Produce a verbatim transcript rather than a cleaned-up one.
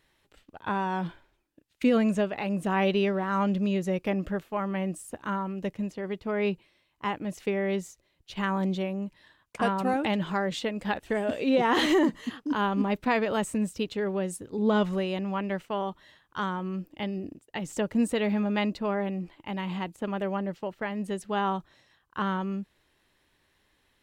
uh, feelings of anxiety around music and performance. Um, the conservatory atmosphere is challenging. Cutthroat? Um, and harsh and cutthroat. Yeah. um, my private lessons teacher was lovely and wonderful. Um, and I still consider him a mentor, and, and I had some other wonderful friends as well. Um,